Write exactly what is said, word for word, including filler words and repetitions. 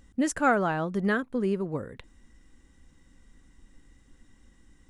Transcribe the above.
Miss Carlyle did not believe a word.